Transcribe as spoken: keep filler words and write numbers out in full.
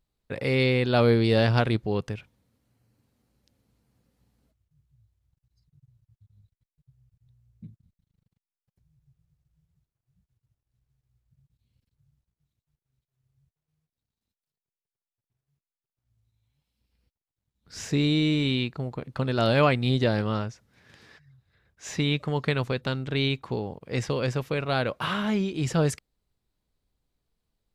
Eh, la bebida de Harry Potter. Sí, como co- con helado de vainilla además. Sí, como que no fue tan rico. Eso, eso fue raro. Ay, y sabes